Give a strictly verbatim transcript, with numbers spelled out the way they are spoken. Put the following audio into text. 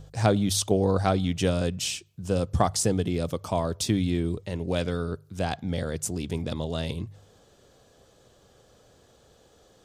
how you score, how you judge the proximity of a car to you and whether that merits leaving them a lane.